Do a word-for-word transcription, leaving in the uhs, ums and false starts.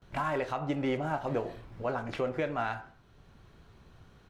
ได้เลยครับยินดีมากครับเดี๋ยววันหลังชวนเพื่อนมา